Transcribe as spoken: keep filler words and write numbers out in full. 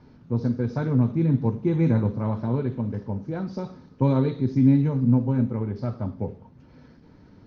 Los empresarios no tienen por qué ver a los trabajadores con desconfianza, toda vez que sin ellos no pueden progresar tampoco.